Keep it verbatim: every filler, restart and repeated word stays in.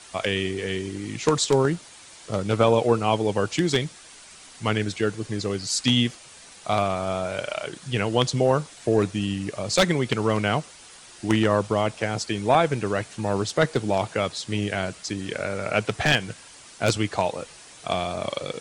a, a short story, a novella or novel of our choosing. My name is Jared. With me as always is Steve. Uh, you know, once more for the uh, second week in a row now, we are broadcasting live and direct from our respective lockups. Me at the uh, at the pen, as we call it. Uh,